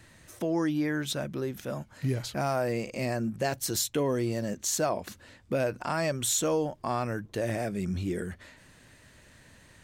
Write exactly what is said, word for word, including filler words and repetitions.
four years, I believe, Phil. Yes. Uh, and that's a story in itself. But I am so honored to have him here.